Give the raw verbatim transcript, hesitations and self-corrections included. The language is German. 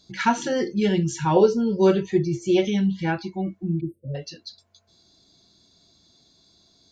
Kassel-Ihringshausen wurde für die Serienfertigung umgestaltet.